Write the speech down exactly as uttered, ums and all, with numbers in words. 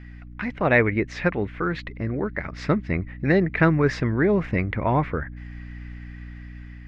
I thought I would get settled first and work out something, and then come with some real thing to offer.